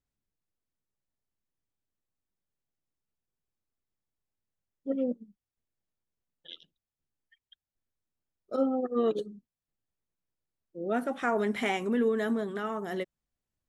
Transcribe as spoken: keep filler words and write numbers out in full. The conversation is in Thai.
อืมเออหรือว่ากะเพรามันแพงก็ไม่รู้นะเมืองนอกอะเลย